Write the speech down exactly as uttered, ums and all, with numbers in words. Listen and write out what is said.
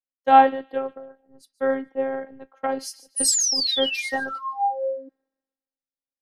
died at Dover, and is buried there in the Christ Episcopal Church Cemetery.